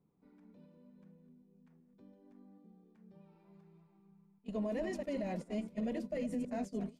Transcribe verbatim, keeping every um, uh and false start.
Y como era de esperarse, en varios países ha surgido